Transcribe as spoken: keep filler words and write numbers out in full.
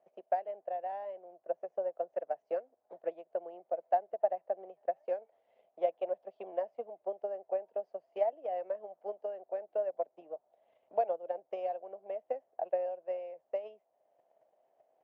municipal entrará en un proceso de conservación, un proyecto muy importante para esta administración, ya que nuestro gimnasio es un punto de encuentro social y además un punto de encuentro deportivo. Bueno, durante algunos meses, alrededor de seis,